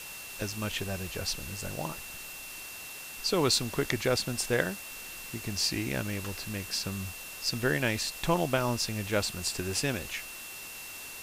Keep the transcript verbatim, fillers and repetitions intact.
as much of that adjustment as I want. So with some quick adjustments there, you can see I'm able to make some, some very nice tonal balancing adjustments to this image.